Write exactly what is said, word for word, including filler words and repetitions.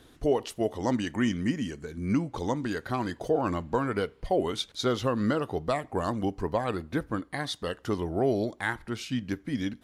Ports for Columbia Green Media that new Columbia County Coroner Bernadette Powers says her medical background will provide a different aspect to the role after she defeated